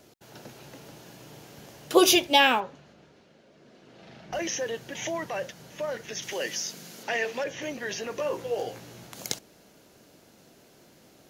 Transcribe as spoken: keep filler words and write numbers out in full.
Push it now. I said it before that. Fuck this place. I have my fingers in a boat hole.